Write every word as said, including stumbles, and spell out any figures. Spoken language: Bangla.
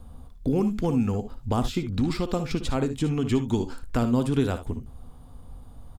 কোন পণ্য বার্ষিক দুই শতাংশ ছাড়ের জন্য যোগ্য তা নজরে রাখুন।